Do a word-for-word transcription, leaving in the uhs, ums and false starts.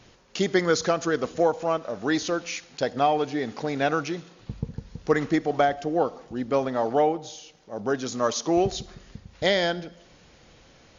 keeping this country at the forefront of research, technology, and clean energy, putting people back to work, rebuilding our roads, our bridges, and our schools, and